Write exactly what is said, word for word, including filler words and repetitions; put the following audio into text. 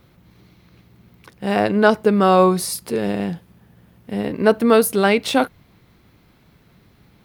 uh, not the most uh, uh, not the most light shock.